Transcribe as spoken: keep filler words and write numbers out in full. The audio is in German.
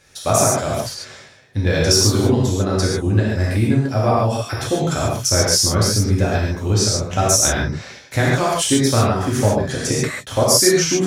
Wasserkraft in der Diskussion um sogenannte grüne Energie nimmt aber auch Atomkraft seit neuestem wieder einen größeren Platz ein. Kernkraft steht zwar nach wie vor in Kritik, trotzdem stuft